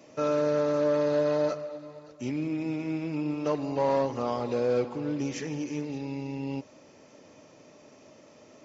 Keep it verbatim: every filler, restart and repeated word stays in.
إن الله على كل شيء